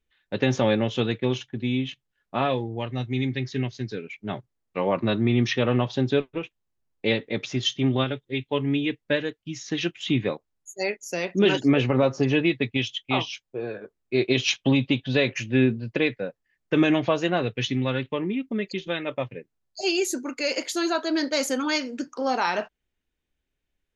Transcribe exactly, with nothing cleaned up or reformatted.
Atenção, eu não sou daqueles que diz, ah, o ordenado mínimo tem que ser novecentos euros. Não. Para o ordenado mínimo chegar a novecentos euros, é, é preciso estimular a, a economia para que isso seja possível. Certo, certo. Mas, mas... mas verdade seja dita que estes, que estes, oh. uh, estes políticos ecos de, de treta também não fazem nada para estimular a economia, como é que isto vai andar para a frente? É isso, porque a questão é exatamente essa, não é declarar